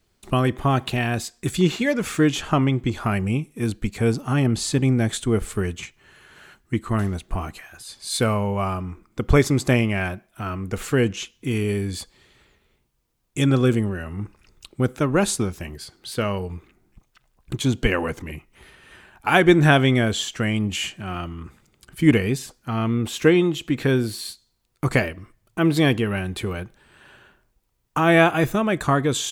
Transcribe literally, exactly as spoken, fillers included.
Smiley Podcast. If you hear the fridge humming behind me, is because I am sitting next to a fridge recording this podcast. So um, the place I'm staying at, um, the fridge is in the living room with the rest of the things. So just bear with me. I've been having a strange um, few days. Um, strange because, okay, I'm just going to get right into it. I uh, I thought my car got